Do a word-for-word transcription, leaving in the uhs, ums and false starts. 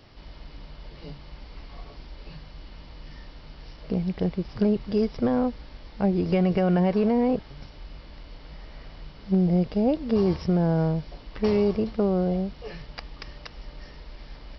Gonna go to sleep, Gizmo? Are you gonna go nighty-night? Look at Gizmo. Pretty boy.